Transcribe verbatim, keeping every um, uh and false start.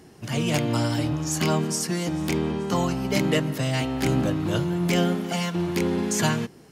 Thấy em mà anh sao xuyên, tối đến đêm về anh cứ ngẩn ngơ nhớ em. Sáng